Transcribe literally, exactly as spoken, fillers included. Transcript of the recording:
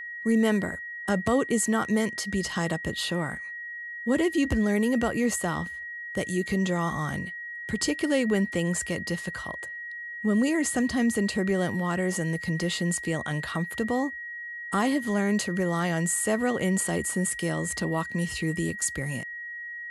Remember, a boat is not meant to be tied up at shore. What have you been learning about yourself that you can draw on, particularly when things get difficult? When we are sometimes in turbulent waters and the conditions feel uncomfortable, I have learned to rely on several insights and skills to walk me through the experience.